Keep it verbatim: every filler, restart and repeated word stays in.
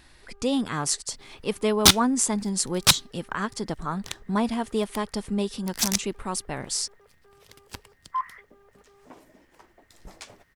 Ding asked if there were one sentence which, if acted upon, might have the effect of making a country prosperous.